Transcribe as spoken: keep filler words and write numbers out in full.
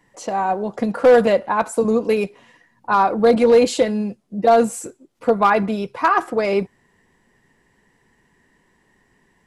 uh, will concur that absolutely uh, regulation does provide the pathway.